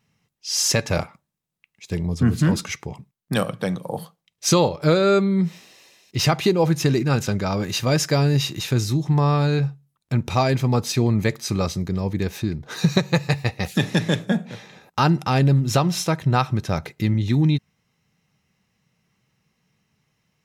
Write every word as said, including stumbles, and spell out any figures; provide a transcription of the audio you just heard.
Setter. Ich denke mal, so wird es mhm. ausgesprochen. Ja, ich denke auch. So, ähm, ich habe hier eine offizielle Inhaltsangabe. Ich weiß gar nicht, ich versuche mal ein paar Informationen wegzulassen, genau wie der Film. An einem Samstagnachmittag im Juni